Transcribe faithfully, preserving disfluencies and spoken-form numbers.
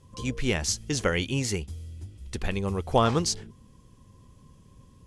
U P S is very easy. Depending on requirements,